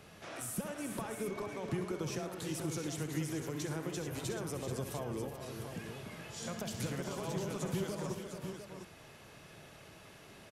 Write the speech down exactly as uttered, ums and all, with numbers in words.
Zanim Bajdur kopnął piłkę do siatki, słyszeliśmy gwizdek Wojciecha Wycia. Nie widziałem za bardzo faulu. Ja też mi się wydawało, że to piłka...